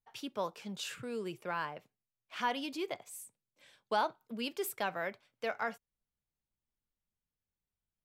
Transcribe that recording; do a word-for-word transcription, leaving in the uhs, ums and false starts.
people can truly thrive. How do you do this? Well, we've discovered there are